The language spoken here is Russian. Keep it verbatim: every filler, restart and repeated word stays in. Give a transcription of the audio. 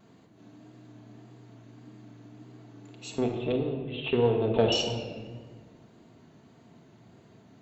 Смотреть, с чего Наташа.